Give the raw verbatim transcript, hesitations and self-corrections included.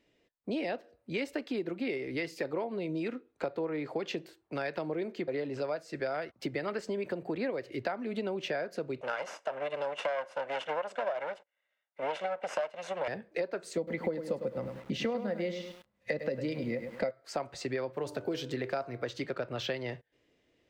Нет, есть такие другие. Есть огромный мир, который хочет на этом рынке реализовать себя. Тебе надо с ними конкурировать, и там люди научаются быть. Nice. Там люди научаются вежливо разговаривать, вежливо писать резюме. Это все приходит с опытом. Еще одна вещь – это деньги. Как сам по себе вопрос такой же деликатный, почти как отношения.